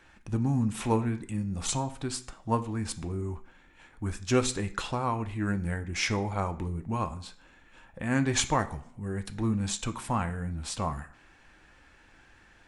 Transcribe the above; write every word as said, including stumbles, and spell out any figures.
The moon floated in the softest, loveliest blue, with just a cloud here and there to show how blue it was, and a sparkle where its blueness took fire in a star.